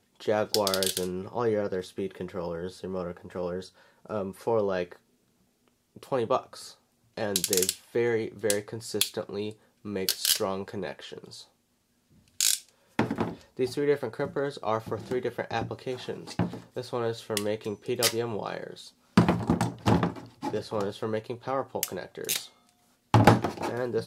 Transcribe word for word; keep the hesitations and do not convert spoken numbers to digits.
Jaguars and all your other speed controllers, your motor controllers, um, for like twenty bucks. And they very, very consistently make strong connections. These three different crimpers are for three different applications. This one is for making P W M wires. This one is for making power pole connectors. And this